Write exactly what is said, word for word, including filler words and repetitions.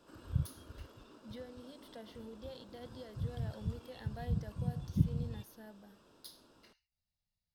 Jioni hii tutashuhudia idadi ya juu ya omega ambayo itakuwa tisini na saba.